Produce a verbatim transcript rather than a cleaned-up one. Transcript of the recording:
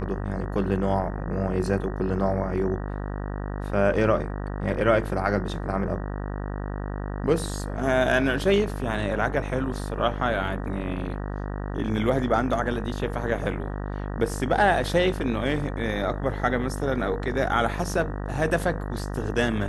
برضه يعني كل نوع ومميزاته وكل نوع وعيوبه. فايه رأيك؟ يعني ايه رأيك في العجل بشكل عام الأول؟ بص، آه، انا شايف يعني العجل حلو الصراحة، يعني ان الواحد يبقى عنده عجلة دي شايفها حاجة حلوة. بس بقى شايف انه ايه، آه، اكبر حاجة مثلا او كده على حسب هدفك واستخدامك.